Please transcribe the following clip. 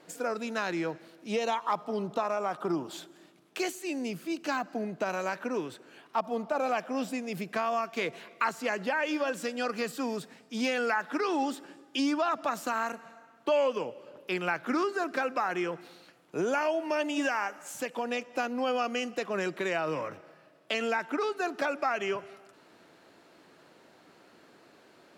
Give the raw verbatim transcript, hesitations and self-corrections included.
extraordinario y era apuntar a la cruz. ¿Qué significa apuntar a la cruz? Apuntar a la cruz significaba que hacia allá iba el Señor Jesús y en la cruz iba a pasar todo. En la cruz del Calvario, la humanidad se conecta nuevamente con el Creador. En la cruz del Calvario,